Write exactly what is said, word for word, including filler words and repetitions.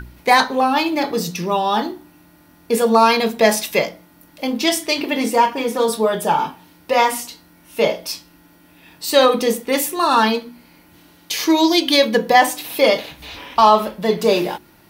that line that was drawn is a line of best fit. And just think of it exactly as those words are, best fit. So does this line truly give the best fit of the data?